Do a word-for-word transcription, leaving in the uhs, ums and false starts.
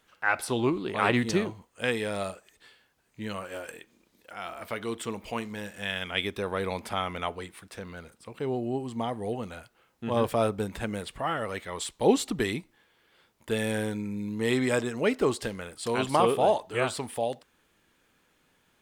Absolutely. Like, I do too. Know, hey, uh, you know, uh, uh, if I go to an appointment and I get there right on time and I wait for ten minutes, okay, well, what was my role in that? Mm-hmm. Well, if I had been ten minutes prior, like I was supposed to be, then maybe I didn't wait those ten minutes. So it was Absolutely. my fault. There yeah. was some fault.